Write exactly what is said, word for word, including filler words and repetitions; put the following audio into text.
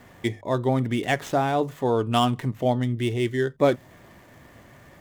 are going to be exiled for non-conforming behavior, but